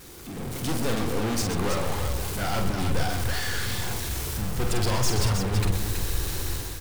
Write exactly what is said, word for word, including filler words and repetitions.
give them a reason to grow. Now, I believe that. But there's also times when we can